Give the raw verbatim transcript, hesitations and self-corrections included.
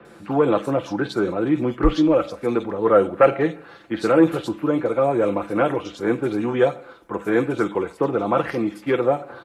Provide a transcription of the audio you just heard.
Estuvo en la zona sureste de Madrid, muy próximo a la estación depuradora de Butarque, y será la infraestructura encargada de almacenar los excedentes de lluvia procedentes del colector de la margen izquierda